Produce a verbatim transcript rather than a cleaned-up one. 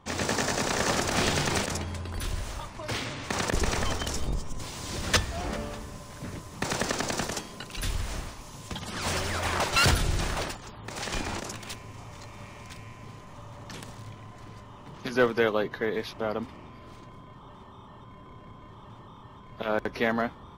He's over there, like, crazy about him. Uh, camera.